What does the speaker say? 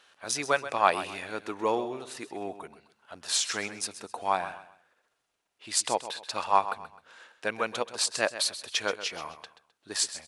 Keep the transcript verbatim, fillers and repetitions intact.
As he went by, he heard the roll of the organ and the strains of the choir. He stopped to hearken, then went up the steps of the churchyard, listening.